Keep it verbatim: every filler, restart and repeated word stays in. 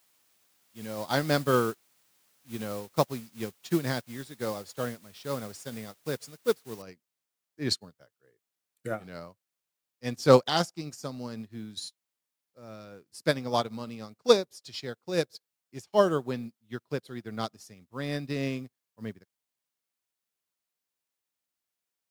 You know, I remember, you know, a couple, you know, two and a half years ago, I was starting up my show and I was sending out clips, and the clips were like, they just weren't that great. Yeah. You know, and so asking someone who's uh, spending a lot of money on clips to share clips is harder when your clips are either not the same branding or maybe the